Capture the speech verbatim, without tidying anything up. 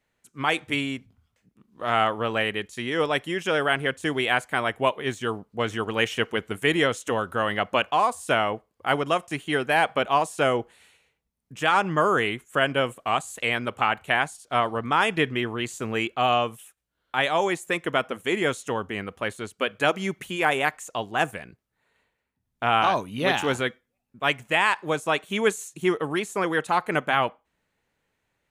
might be uh, related to you. Like usually around here too, we ask kind of like, what is your was your relationship with the video store growing up? But also, I would love to hear that. But also, John Murray, friend of us and the podcast, uh, reminded me recently of, I always think about the video store being the places, but W P I X eleven. Uh, oh, yeah. Which was a, like, that was like, he was, he recently, we were talking about